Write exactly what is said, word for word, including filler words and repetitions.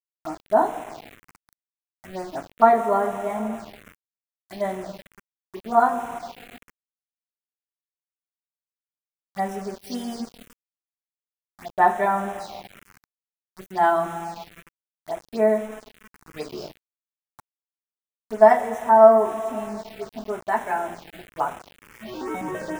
blood, and then apply the blood again, and then the blood. As you can see, my background is now back here, radiant. So that is how you change the template background with block.